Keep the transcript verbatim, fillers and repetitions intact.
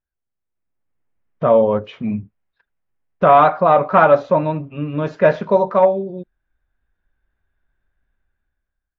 Tá ótimo. Tá, claro, cara, só não, não esquece de colocar o